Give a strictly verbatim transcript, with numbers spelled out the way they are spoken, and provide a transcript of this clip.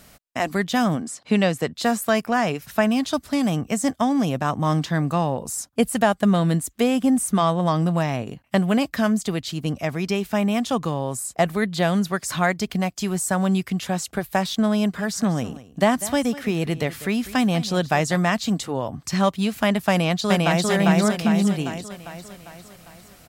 Edward Jones, who knows that just like life, financial planning isn't only about long-term goals. It's about the moments big and small along the way. And when it comes to achieving everyday financial goals, Edward Jones works hard to connect you with someone you can trust professionally and personally. That's, That's why they created their free financial advisor matching tool to help you find a financial, financial advisor in your community.